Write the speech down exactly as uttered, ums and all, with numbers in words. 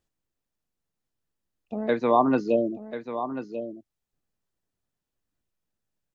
هي بتبقى عاملة ازاي هي بتبقى عاملة ازاي